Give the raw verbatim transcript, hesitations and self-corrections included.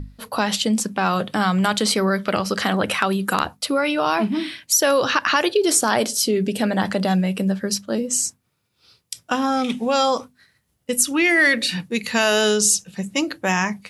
questions about um, not just your work, but also kind of like how you got to where you are. Mm-hmm. So h- how did you decide to become an academic in the first place? Um, well, it's weird because if I think back,